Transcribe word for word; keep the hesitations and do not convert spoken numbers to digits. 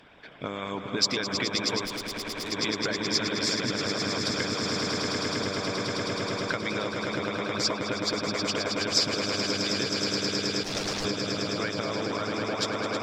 uh, basically advocating for gay practices uh, coming up uh, sometimes with new standards when needed. Right now, I'm